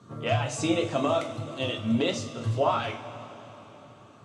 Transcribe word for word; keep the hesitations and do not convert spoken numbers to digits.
Yeah, I seen it come up and it missed the flag.